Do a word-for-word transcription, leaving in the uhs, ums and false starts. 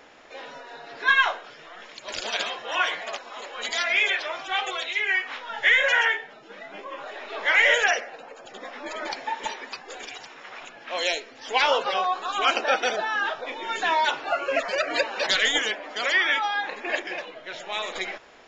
Swallow, bro. Swallow. Gotta eat it. Gotta eat it. You gotta swallow. Take it.